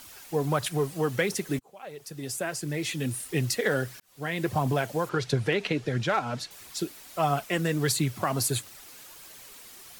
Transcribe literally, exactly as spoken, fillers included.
were much were, were basically quiet to the assassination and, and terror rained upon Black workers to vacate their jobs, so, uh, and then receive promises